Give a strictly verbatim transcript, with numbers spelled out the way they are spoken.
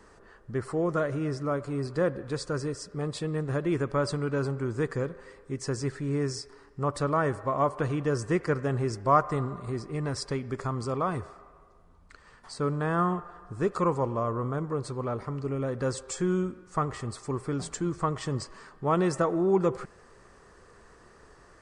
Before that, he is like he is dead. Just as it's mentioned in the hadith, a person who doesn't do dhikr, it's as if he is not alive. But after he does dhikr, then his batin, his inner state becomes alive. So now, dhikr of Allah, remembrance of Allah, alhamdulillah, it does two functions, fulfills two functions. One is that all the